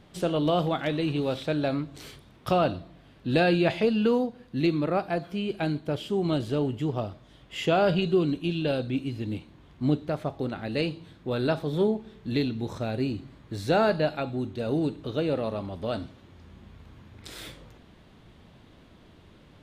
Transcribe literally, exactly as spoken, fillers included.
صلى الله عليه وسلم قال لا يحل لامرأة أن تصوم زوجها شاهد إلا بإذنه متفق عليه واللفظ للبخاري زاد أبو داود غير رمضان.